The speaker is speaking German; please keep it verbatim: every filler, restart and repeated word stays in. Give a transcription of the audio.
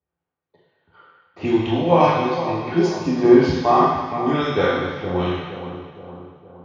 Theodora hat uns den Christi-Wels-Markt in Nürnberg empfohlen.